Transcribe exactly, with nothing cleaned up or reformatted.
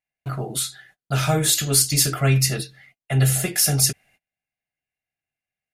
cycles, the host was desecrated and the fixed and